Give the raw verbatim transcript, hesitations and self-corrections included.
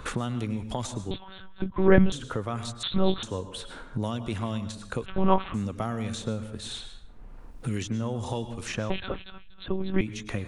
landing possible. The grimmest crevassed snow slopes lie behind to cut one off from the barrier surface. There is no hope of shelter till we reach Cape